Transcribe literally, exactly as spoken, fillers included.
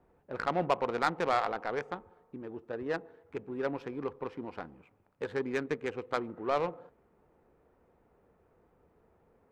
El jamón va por delante, va a la cabeza, y me gustaría que pudiéramos seguir los próximos años. Es evidente que eso está vinculado